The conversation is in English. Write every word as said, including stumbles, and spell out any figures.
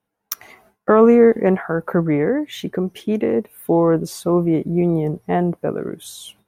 Earlier in her career she competed for the Soviet Union and Belarus.